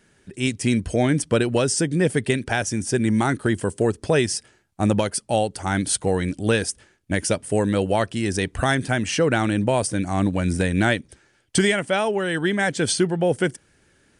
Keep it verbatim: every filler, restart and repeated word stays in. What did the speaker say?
eighteen points, but it was significant, passing Sidney Moncrief for fourth place on the Bucks' all-time scoring list. Next up for Milwaukee is a primetime showdown in Boston on Wednesday night. To the N F L, where a rematch of Super Bowl fifty